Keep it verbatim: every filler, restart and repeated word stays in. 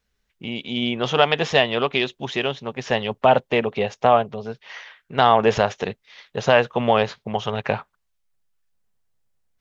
Y, y no solamente se dañó lo que ellos pusieron, sino que se dañó parte de lo que ya estaba. Entonces, no, un desastre. Ya sabes cómo es, cómo son acá.